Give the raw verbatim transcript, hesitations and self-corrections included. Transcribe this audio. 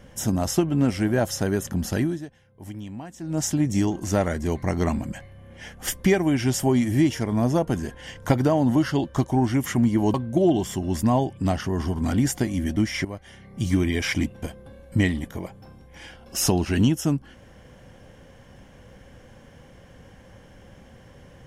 особенно живя в Советском Союзе, внимательно следил за радиопрограммами. В первый же свой вечер на Западе, когда он вышел к окружившим его, по голосу узнал нашего журналиста и ведущего Юрия Шлиппе, Мельникова. Солженицын